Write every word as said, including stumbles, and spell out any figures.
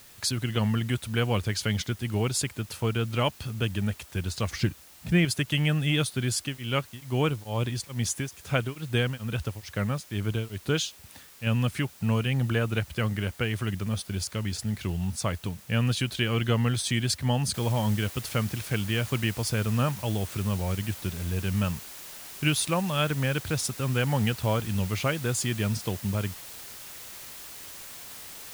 Seks uker gammel gutt ble varetektsfengslet i går siktet for drap. Begge nekter straffskyld. Knivstikkingen i østerrikske Villach i går var islamistisk terror, det mener etterforskerne, skriver Reuters. En fjortenåring ble drept i angrepet ifølge den østerrikske avisen Kronen Zeitung. En tjuetre år gammel syrisk mann skal ha angrepet fem tilfeldige forbipasserende. Alle ofrene var gutter eller menn. Russland er mer presset enn det mange tar innover seg, det sier Jens Stoltenberg.